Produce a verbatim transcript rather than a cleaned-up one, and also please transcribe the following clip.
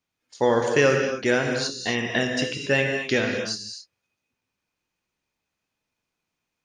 for field guns and anti-tank guns.